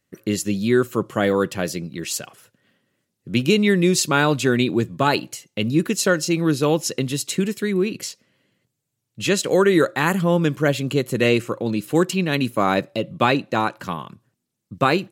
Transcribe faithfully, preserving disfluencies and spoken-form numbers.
is the year for prioritizing yourself. Begin your new smile journey with Byte, and you could start seeing results in just two to three weeks. Just order your at-home impression kit today for only fourteen ninety-five at byte dot com. Byte